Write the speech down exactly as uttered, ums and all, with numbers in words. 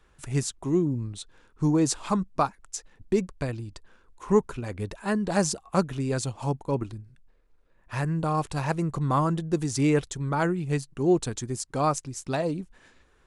his grooms, who is humpbacked, big-bellied, crook-legged, and as ugly as a hobgoblin. And after having commanded the vizier to marry his daughter to this ghastly slave,